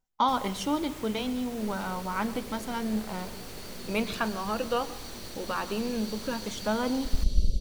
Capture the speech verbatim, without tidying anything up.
آه، الشغل الفلاني و وعندِك مثلًا آآ منحة النهارده وبعدين بُكرة هتشتغلي.